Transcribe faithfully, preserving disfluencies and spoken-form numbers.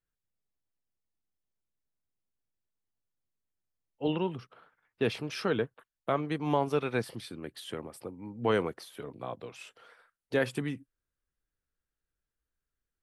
Olur olur. Ya şimdi şöyle, ben bir manzara resmi çizmek istiyorum aslında. Boyamak istiyorum daha doğrusu. Ya işte bir